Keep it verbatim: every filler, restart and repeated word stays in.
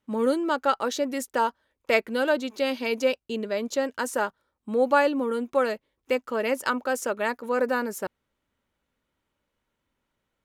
म्हणून म्हाका अशें दिसता टॅक्नोलॉजीचें हें जें इनवेन्शन आसा मोबायल म्हणून पळय तें खरेंच आमकां सगळ्यांक वरदान आसा.